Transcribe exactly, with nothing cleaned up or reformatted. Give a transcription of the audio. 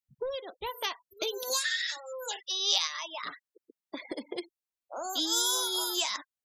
We don't have that big. Yeah, yeah. Yeah.